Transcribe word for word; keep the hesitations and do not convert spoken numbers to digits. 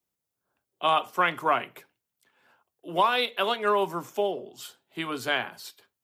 Uh, Frank Reich. Why Ehlinger over Foles, he was asked.